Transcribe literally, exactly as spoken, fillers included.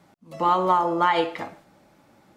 Балалайка.